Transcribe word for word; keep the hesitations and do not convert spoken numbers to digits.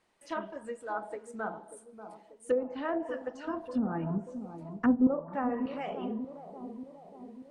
tough as this last six months. So in terms of the tough times, as lockdown came,